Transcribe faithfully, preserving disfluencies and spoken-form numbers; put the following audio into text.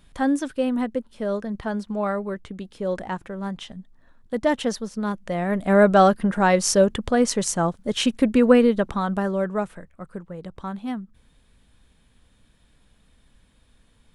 Tons of game had been killed, and tons more were to be killed after luncheon. The Duchess was not there, and Arabella contrived so to place herself that she could be waited upon by Lord Rufford, or could wait upon him.